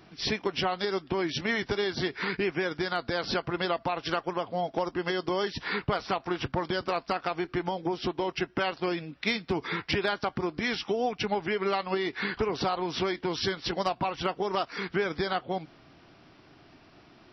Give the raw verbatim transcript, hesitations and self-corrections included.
cinco de janeiro de dois mil e treze, e Verdena desce a primeira parte da curva com o corpo e meio dois, passa a frente por dentro, ataca a Vipimon, Gusto Dolce perto em quinto, direta pro disco, último Vibre lá no I, cruzaram os oitocentos, segunda parte da curva, Verdena com